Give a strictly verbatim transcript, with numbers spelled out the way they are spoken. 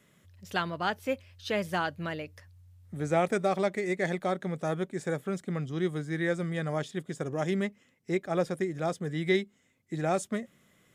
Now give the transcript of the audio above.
इस्लामाबाद से शहजाद मलिक। वज़ारत दाखिला के एक अहलकार के मुताबिक इस रेफरेंस की मंजूरी वज़ीर-ए-आज़म मियां नवाज शरीफ की सरबराही में एक आला सतही इजलास में दी गई। इजलास में